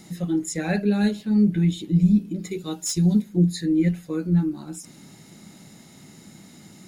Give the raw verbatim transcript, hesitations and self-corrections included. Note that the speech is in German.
Differentialgleichung durch Lie-Integration funktioniert folgendermaßen.